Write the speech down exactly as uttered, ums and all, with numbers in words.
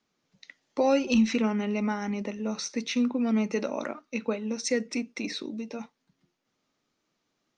Poi infilò nelle mani dell'oste cinque monete d'oro, e quello si azzittì subito.